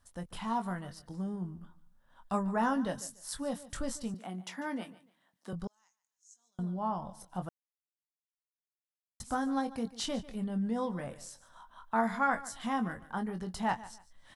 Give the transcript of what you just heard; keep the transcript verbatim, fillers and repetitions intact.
the cavernous gloom. Around us, swift twisting and turning, the black sullen walls of a spun like a chip in a mill race, our hearts hammered under the test.